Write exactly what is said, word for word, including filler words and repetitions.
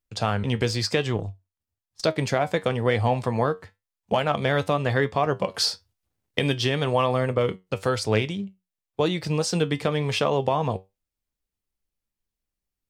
time in your busy schedule. Stuck in traffic on your way home from work? Why not marathon the Harry Potter books? In the gym and want to learn about the First Lady? Well, you can listen to Becoming Michelle Obama.